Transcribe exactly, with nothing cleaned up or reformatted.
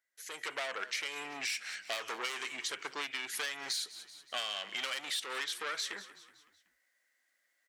think about or change uh, the way that you typically do things? Um, you know, any stories for us here?